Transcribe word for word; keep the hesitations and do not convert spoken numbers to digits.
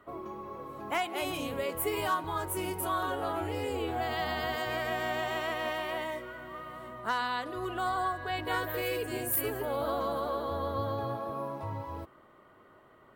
ẹni ìrètí ọmọ ti tán lórí rẹ̀. Àánú ló gbé Dáfídì sípò.